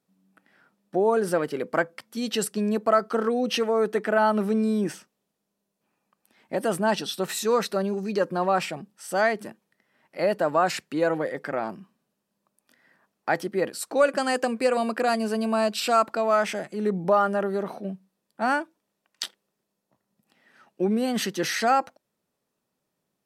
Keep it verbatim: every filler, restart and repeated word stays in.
Пользователи практически не прокручивают экран вниз. Это значит, что все, что они увидят на вашем сайте, это ваш первый экран. А теперь, сколько на этом первом экране занимает шапка ваша или баннер вверху? А? Уменьшите шапку